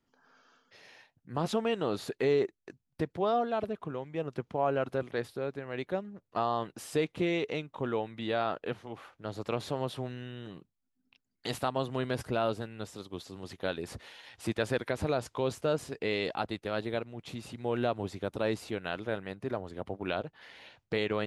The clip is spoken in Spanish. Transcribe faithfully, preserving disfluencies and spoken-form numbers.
Más o menos, eh, te puedo hablar de Colombia, no te puedo hablar del resto de Latinoamérica. Ah, sé que en Colombia, eh, uf, nosotros somos un, estamos muy mezclados en nuestros gustos musicales. Si te acercas a las costas, eh, a ti te va a llegar muchísimo la música tradicional, realmente, la música popular, pero